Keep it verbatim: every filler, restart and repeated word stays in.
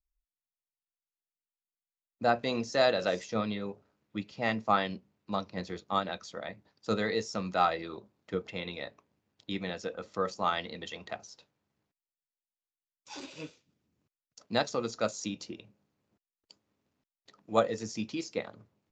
That being said, as I've shown you, we can find lung cancers on X-ray, so there is some value to obtaining it, even as a, a first-line imaging test. Next, I'll discuss C T. What is a C T scan?